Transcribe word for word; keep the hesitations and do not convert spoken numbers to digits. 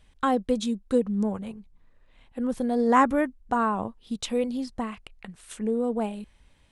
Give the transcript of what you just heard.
I bid you good morning." And with an elaborate bow he turned his back and flew away.